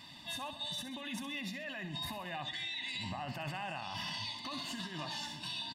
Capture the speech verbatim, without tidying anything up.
Co symbolizuje zieleń twoja? Baltazara. Skąd przybywasz?